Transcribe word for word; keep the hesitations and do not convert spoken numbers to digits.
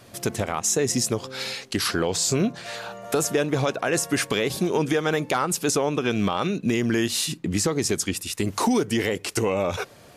auf der Terrasse. Es ist noch geschlossen. Das werden wir heute alles besprechen und wir haben einen ganz besonderen Mann, nämlich, wie sage ich es jetzt richtig, den Kurdirektor.